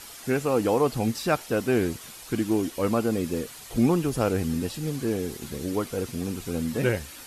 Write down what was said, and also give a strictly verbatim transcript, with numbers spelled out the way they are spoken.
그래서 여러 정치학자들 그리고 얼마 전에 이제 공론조사를 했는데 시민들 이제 오월 달에 공론조사를 했는데 네.